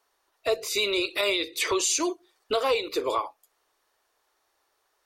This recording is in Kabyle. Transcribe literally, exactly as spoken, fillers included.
Ad d-tini ayen tettḥussu neɣ ayen tebɣa.